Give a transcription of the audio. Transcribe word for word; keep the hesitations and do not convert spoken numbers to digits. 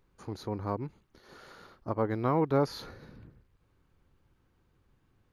Funktion haben. Aber genau das